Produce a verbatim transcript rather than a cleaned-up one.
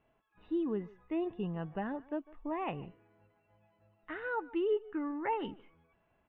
He was thinking about the play. "I'll be great!"